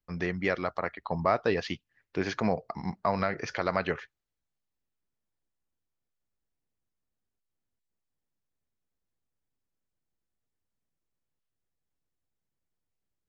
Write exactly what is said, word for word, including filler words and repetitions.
dónde enviarla para que combata y así. Entonces es como a a una escala mayor.